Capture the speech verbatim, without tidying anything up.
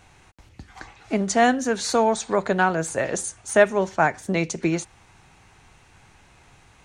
In terms of source rock analysis, several facts need to be